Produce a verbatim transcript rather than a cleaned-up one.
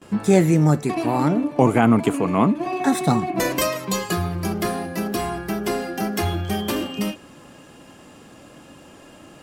και δημοτικών οργάνων και φωνών. Αυτό.